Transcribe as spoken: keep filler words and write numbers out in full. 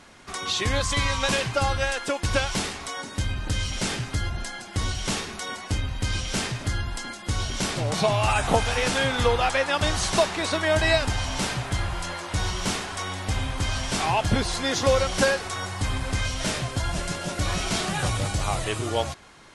tjuesyv minutter tok det. Og så kommer det null, og det er Benjamin Stokke som gjør det igjen. Ja, plutselig slår de til. Den herlige broen.